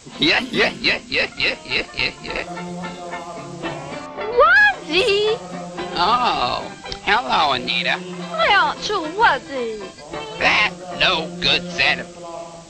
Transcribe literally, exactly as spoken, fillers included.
Yeah, yeah, yeah, yeah, yeah, yeah, yeah, yeah. Wazzy! Oh, hello, Anita. My Aunt True Wazzy. That no good Santa.